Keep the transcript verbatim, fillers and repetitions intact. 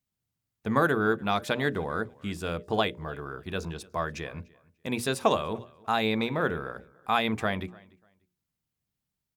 The murderer knocks on your door. He's a polite murderer. He doesn't just barge in. And he says, hello, I am a murderer. I am trying to...